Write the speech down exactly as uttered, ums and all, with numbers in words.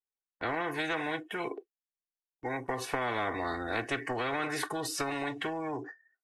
É uma vida muito. Como eu posso falar, mano? É tipo, é uma discussão muito